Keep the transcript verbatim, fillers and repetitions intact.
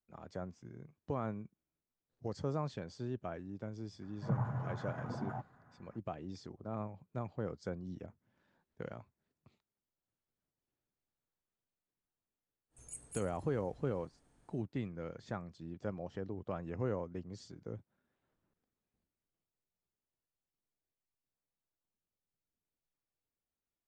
啊，这样子，不然我车上显示一百一，但是实际上拍下来是什么一百一十五，那那会有争议啊，对啊，对啊，会有会有固定的相机，在某些路段也会有临时的，